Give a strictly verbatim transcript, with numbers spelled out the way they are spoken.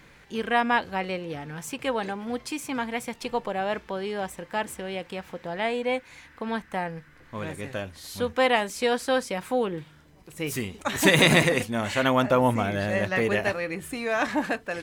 y Rama Galeliano. Así que bueno, muchísimas gracias, chicos, por haber podido acercarse hoy aquí a Foto al Aire. ¿Cómo están? Hola, gracias. ¿Qué tal? Súper ansiosos y a full. Sí, sí, sí. No, ya no aguantamos sí, más la, la, la cuenta regresiva hasta el